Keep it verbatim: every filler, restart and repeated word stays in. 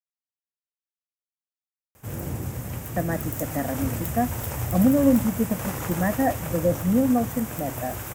Temàtica terra mítica, amb una longitud aproximada de dos mil nou-cents metres.